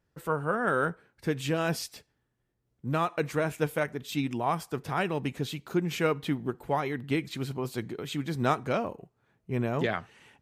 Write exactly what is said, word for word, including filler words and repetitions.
for her to just not address the fact that she lost the title because she couldn't show up to required gigs she was supposed to go. She would just not go, you know? Yeah.